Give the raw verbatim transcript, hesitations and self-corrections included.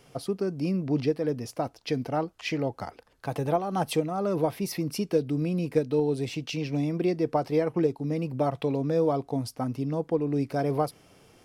la sută din bugetele de stat, central și local. Catedrala Națională va fi sfințită duminică douăzeci și cinci noiembrie de Patriarhul Ecumenic Bartolomeu al Constantinopolului, care va